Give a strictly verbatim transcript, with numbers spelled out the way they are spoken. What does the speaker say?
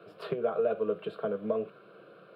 to that level of just kind of monk